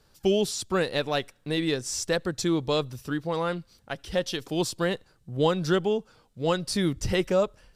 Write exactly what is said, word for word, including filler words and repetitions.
full sprint at like maybe a step or two above the three-point line. I catch it full sprint, one dribble, one, two, take up,